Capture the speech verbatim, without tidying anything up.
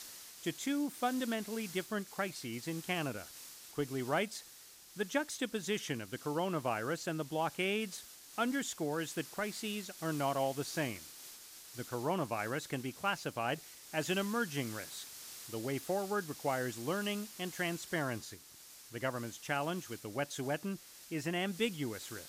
to two fundamentally different crises in Canada. Quigley writes, the juxtaposition of the coronavirus and the blockades underscores that crises are not all the same. The coronavirus can be classified as an emerging risk. The way forward requires learning and transparency. The government's challenge with the Wet'suwet'en is an ambiguous risk.